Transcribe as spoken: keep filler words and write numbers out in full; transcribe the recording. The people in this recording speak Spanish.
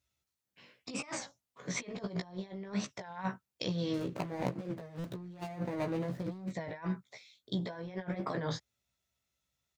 Quizás siento que todavía no está eh, como dentro de tu vida, por lo menos en Instagram, y todavía no reconoce